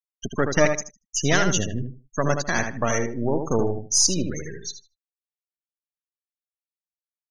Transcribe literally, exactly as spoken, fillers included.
to protect Tianjin from attack by Wokou Sea raiders.